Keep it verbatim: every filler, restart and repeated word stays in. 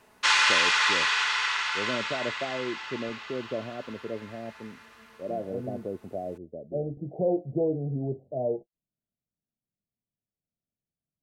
So it's just, we're going to try to fight to make sure it don't happen. If it doesn't happen, whatever, the consolation prize is that big. And to quote Jordan, who was out,